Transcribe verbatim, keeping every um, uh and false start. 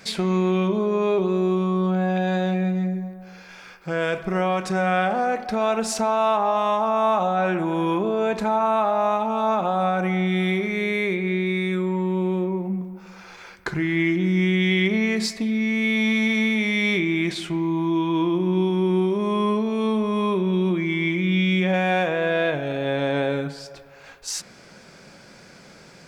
Sue et protector salutarium Christi sui est.